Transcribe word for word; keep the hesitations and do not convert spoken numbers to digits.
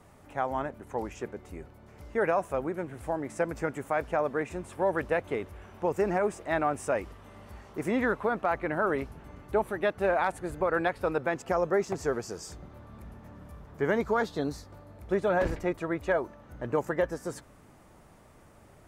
cal on it before we ship it to you. Here at Alpha, we've been performing seven two one two five calibrations for over a decade, both in-house and on-site. If you need your equipment back in a hurry, don't forget to ask us about our Next on the Bench calibration services. If you have any questions, please don't hesitate to reach out, and don't forget to subscribe.